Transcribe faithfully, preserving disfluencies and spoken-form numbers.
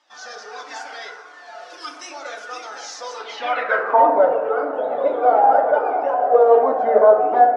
Says, look at me. What another solid shot in the combat. Well, would you have had